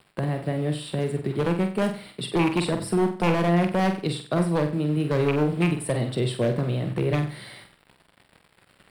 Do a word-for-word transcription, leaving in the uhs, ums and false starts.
hátrányos helyzetű gyerekekkel, és ők is abszolút tolerálták, és az volt mindig a jó, mindig szerencsés voltam ilyen téren.